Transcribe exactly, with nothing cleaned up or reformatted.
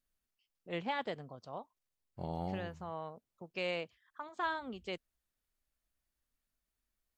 해야 되는 거죠. 어, 그래서 그게 항상 이제